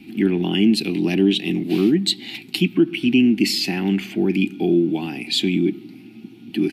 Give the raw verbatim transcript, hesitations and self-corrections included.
your lines of letters and words, keep repeating the sound for the O Y. So you would do a